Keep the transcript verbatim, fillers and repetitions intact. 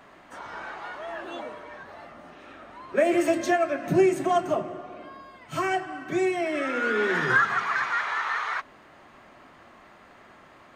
Ladies and gentlemen, please welcome Hanbin!